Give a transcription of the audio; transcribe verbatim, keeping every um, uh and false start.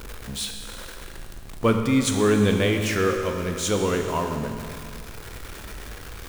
but these were in the nature of an auxiliary armament.